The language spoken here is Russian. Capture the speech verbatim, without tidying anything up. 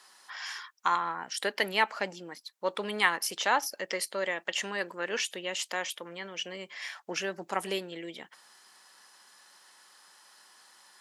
а, что это необходимость. Вот у меня сейчас эта история, почему я говорю, что я считаю, что мне нужны уже в управлении люди.